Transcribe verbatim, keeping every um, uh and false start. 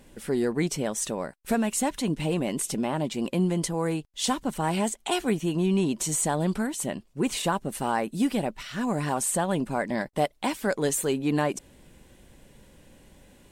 for your retail store. From accepting payments to managing inventory, Shopify has everything you need to sell in person. With Shopify, you get a powerhouse selling partner that effortlessly unites